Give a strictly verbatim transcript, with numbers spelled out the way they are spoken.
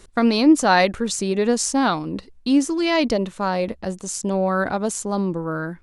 From the inside proceeded a sound, easily identified as the snore of a slumberer.